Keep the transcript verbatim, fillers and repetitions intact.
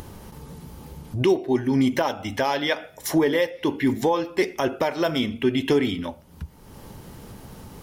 Dopo l'Unità d'Italia fu eletto più volte al Parlamento di Torino.